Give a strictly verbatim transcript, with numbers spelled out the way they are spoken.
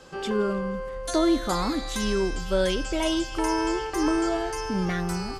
Trường tôi khó chịu với Pleiku mưa nắng.